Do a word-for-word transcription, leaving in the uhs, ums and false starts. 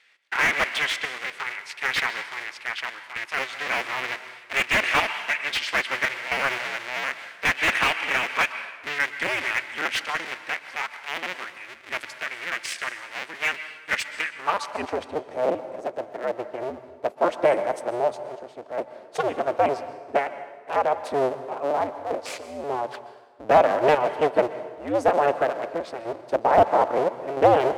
I would just do refinance, cash out refinance, cash out refinance. I was doing it over and over again. And it did help. Interest rates were getting lower and lower and lower. That did help, you know, but when you're doing that, you're starting the debt clock all over again. You know, if it's thirty years, it's starting all over again. There's most interest you pay is at the very beginning. The first day, that's the most interest you pay. So many different things that add up to a line of credit so much better. Now, if you can use that line of credit, like you're saying, to buy a property, and then